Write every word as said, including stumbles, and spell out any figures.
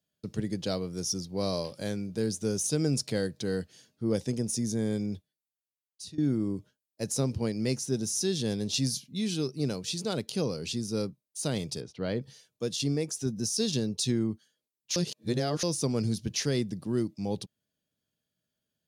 a pretty good job of this as well. And there's the Simmons character who I think in season two at some point makes the decision, and she's usually, you know, she's not a killer. She's a scientist, right? But she makes the decision to kill someone who's betrayed the group multiple